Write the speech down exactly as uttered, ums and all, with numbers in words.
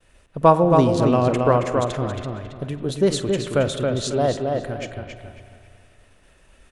Above all these a large branch was tied, and it was this which had first misled Lukashka.